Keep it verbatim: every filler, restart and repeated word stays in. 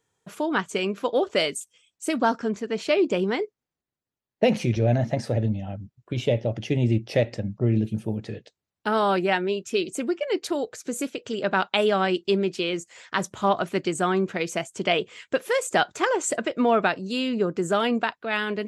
formatting for authors. So welcome to the show, Damon. Thank you, Joanna. Thanks for having me. I appreciate the opportunity to chat and really looking forward to it. Oh, yeah, me too. So we're going to talk specifically about A I images as part of the design process today. But first up, tell us a bit more about you, your design background, and